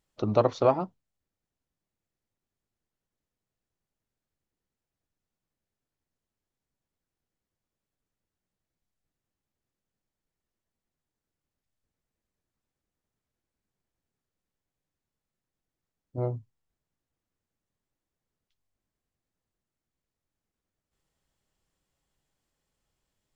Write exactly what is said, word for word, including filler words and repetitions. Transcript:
تتدرب سباحة؟ مم.